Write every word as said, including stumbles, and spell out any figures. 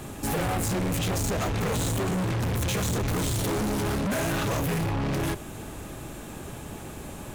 Ztrácený v čase a prostoru, v čase prostoru mé hlavy.